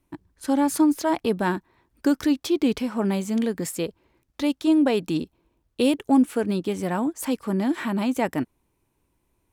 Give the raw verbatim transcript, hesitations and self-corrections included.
सरासनस्रा एबा गोख्रैथि दैथायहरनायजों लोगोसे ट्रेकिं बायदि एड अनफोरनि गेजेराव सायख'नो हानाय जागोन।